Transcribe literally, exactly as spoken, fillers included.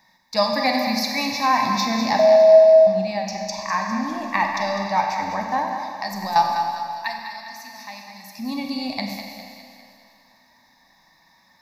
Don't forget, if you screenshot and share the episode media, to tag me at joe dot trewortha as well. I love to see the hype in this community and